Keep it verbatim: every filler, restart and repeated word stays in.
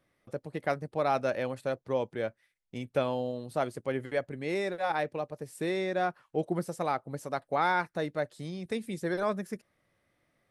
Até porque cada temporada é uma história própria. Então, sabe, você pode ver a primeira, aí pular pra terceira, ou começar, sei lá, começar da quarta, ir pra quinta, enfim, você vê na ordem que você